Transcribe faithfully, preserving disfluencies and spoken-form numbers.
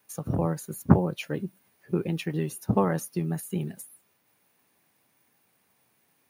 of Horace's poetry, who introduced Horace to Maecenas.